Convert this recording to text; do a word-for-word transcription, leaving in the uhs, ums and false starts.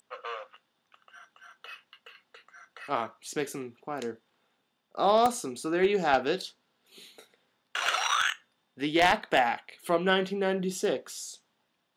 Ah, just makes them quieter. Awesome. So there you have it. The Yak Bak from nineteen ninety-six.